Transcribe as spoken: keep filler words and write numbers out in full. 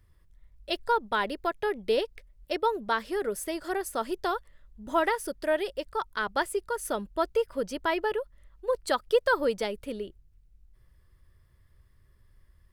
ଏକ ବାଡ଼ିପଟ ଡେକ୍ ଏବଂ ବାହ୍ୟ ରୋଷେଇ ଘର ସହିତ ଭଡ଼ା ସୂତ୍ରରେ ଏକ ଆବାସିକ ସମ୍ପତ୍ତି ଖୋଜି ପାଇବାରୁ ମୁଁ ଚକିତ ହୋଇଯାଇଥିଲି।